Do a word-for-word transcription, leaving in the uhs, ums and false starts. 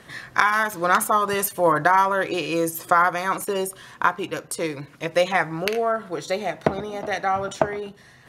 I, when I saw this for a dollar, it is five ounces. I picked up two. If they have more, which they have plenty at that Dollar Tree,